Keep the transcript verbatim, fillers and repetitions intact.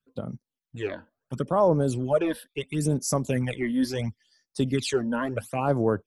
done. Yeah. But the problem is, what if it isn't something that you're using to get your nine to five work